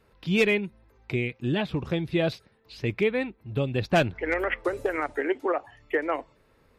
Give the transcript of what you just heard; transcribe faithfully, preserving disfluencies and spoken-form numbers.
Quieren que las urgencias se queden donde están. Que no nos cuenten la película, que no.